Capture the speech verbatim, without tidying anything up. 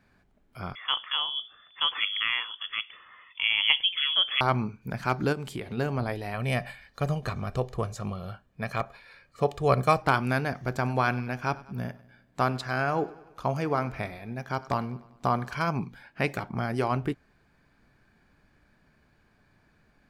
ทำนะครับเริ่มเขียนเริ่มอะไรแล้วเนี่ยก็ต้องกลับมาทบทวนเสมอนะครับทบทวนก็ตามนั้นน่ะประจำวันนะครับนะตอนเช้าเขาให้วางแผนนะครับตอนตอนค่ำให้กลับมาย้อนไป